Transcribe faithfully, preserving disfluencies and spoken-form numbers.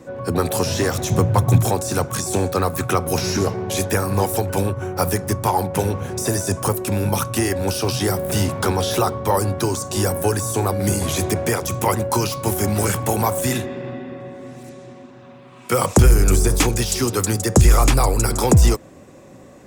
Et même trop cher, tu peux pas comprendre si la prison t'en as vu que la brochure. J'étais un enfant bon, avec des parents bons. C'est les épreuves qui m'ont marqué, m'ont changé à vie. Comme un schlag par une dose qui a volé son ami. J'étais perdu par une cause, je pouvais mourir pour ma ville. Peu à peu, nous étions des chiots devenus des piranhas. On a grandi